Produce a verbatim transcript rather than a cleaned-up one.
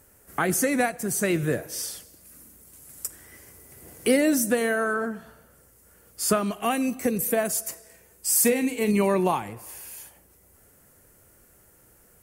I say that to say this. Is there some unconfessed sin in your life